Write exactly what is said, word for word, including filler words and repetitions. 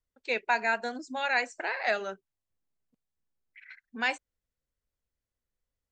O quê? Pagar danos morais para ela. Mas